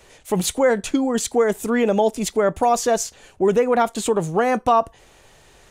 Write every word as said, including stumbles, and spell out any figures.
from Square two or Square three in a multi-square process, where they would have to sort of ramp up